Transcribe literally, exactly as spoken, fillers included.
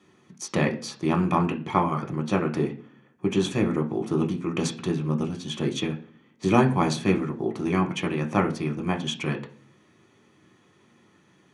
It states the unbounded power of the majority, which is favourable to the legal despotism of the legislature, is likewise favourable to the arbitrary authority of the magistrate.